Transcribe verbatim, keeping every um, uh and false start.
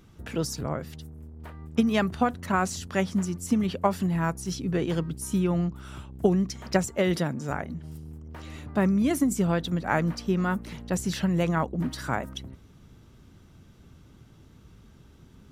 Plus läuft. In ihrem Podcast sprechen sie ziemlich offenherzig über ihre Beziehungen und das Elternsein. Bei mir sind sie heute mit einem Thema, das sie schon länger umtreibt.